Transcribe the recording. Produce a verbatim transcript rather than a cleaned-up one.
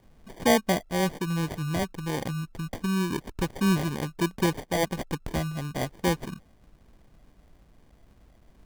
said that Ellison was remarkable in the continuous profusion of good gifts lavished upon him by fortune.